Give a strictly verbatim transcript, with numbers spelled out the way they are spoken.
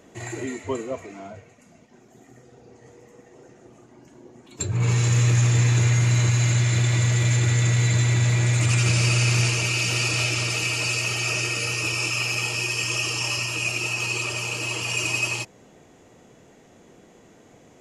So you can put it up or not.